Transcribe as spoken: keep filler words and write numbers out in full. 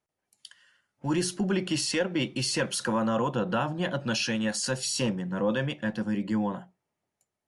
У Республики Сербии и сербского народа давние отношения со всеми народами этого региона.